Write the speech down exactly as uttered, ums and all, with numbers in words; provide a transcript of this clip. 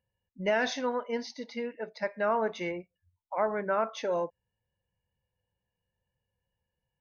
National Institute of Technology, Arunachal